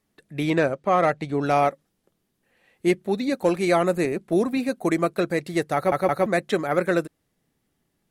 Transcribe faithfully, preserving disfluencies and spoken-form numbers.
டீன பாராட்டியுள்ளார். இப்புதிய கொள்கையானது பூர்வீக குடிமக்கள் பற்றிய தகவல் மற்றும் அவர்களது